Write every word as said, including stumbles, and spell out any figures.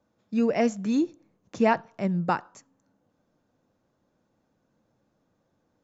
U S D Kyat and Baht